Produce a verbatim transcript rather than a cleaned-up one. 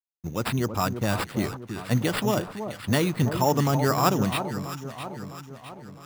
what's in your podcast queue. And guess what? Now you can call them on your auto insurance.